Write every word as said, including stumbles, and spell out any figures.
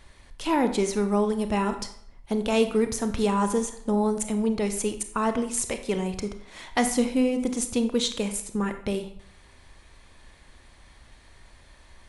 Carriages were rolling about, and gay groups on piazzas, lawns and window seats idly speculated as to who the distinguished guests might be.